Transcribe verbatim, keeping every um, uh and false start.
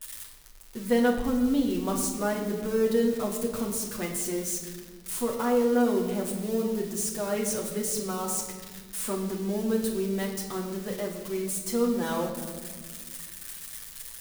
Then upon me must lie the burden of the consequences, for I alone have worn the disguise of this mask from the moment we met under the evergreens till now.